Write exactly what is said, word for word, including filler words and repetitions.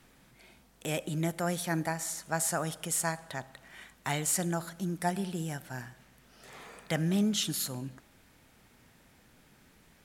Erinnert euch an das, was er euch gesagt hat, als er noch in Galiläa war. Der Menschensohn